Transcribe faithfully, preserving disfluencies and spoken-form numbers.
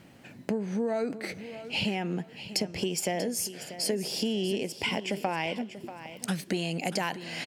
broke him to pieces. So he is petrified of being a dad.